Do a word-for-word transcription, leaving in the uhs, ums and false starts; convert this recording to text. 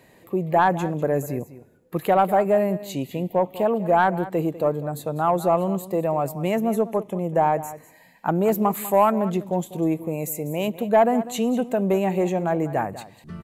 equidade no Brasil, porque ela vai garantir que em qualquer lugar do território nacional os alunos terão as mesmas oportunidades, a mesma forma de construir conhecimento, garantindo também a regionalidade.